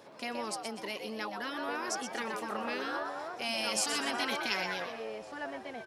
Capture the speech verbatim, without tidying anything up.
que hemos entre inaugurado nuevas y transformado eh, solamente en este año.